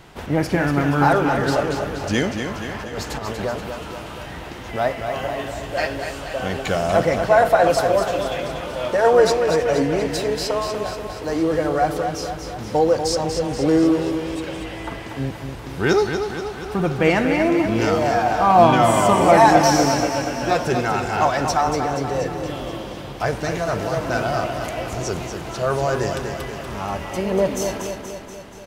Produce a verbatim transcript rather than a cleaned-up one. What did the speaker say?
You guys can't remember? I remember. Do you? It was Tommy Gun. Right? Thank God. Okay, clarify this one. There was a, a U two song that you were going to reference. Bullet something, Blue. Really? For the band name? No. Yeah. Oh, no. So yes. That did not happen. Oh, and Tommy Gun did. I think I'd have left that up. That's a, that's a terrible idea. Ah, damn it.